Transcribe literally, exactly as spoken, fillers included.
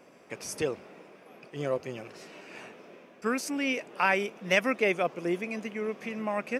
Still, in your opinion? Personally, I never gave up believing in the European market.